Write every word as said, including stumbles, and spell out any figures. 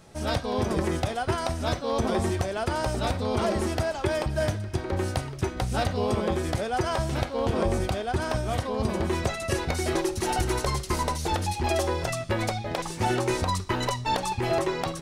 Saco, ay si me la dan, saco, ay si me la dan, saco, ay si me la venden. Saco, ay si me la dan, saco, ay si me la dan, saco.